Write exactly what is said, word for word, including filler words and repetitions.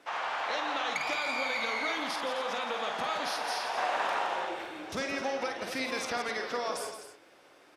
In they go, Willie le Roux scores under the posts. Plenty of All Black defenders coming across.